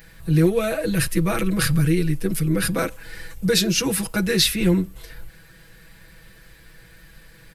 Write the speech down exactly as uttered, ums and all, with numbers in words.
اللي هو الاختبار المخبري اللي يتم في المخبر باش نشوفوا قداش فيهم